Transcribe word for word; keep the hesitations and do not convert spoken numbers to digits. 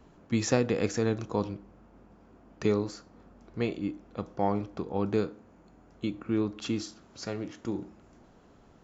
besides the excellent cocktails make IT A point to order IT grilled cheese sandwiches too